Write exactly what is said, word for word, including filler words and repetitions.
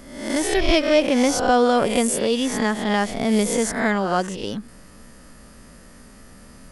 Mister Pickwick and Miss Bolo against Lady Snufnuff and Missus Colonel Wugsby.